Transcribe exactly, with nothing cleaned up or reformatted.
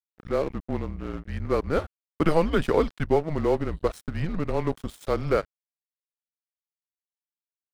lærer du hvordan vinverden er. Og det handler ikke alltid bare om å lage den beste vinen, men det handler også om å selge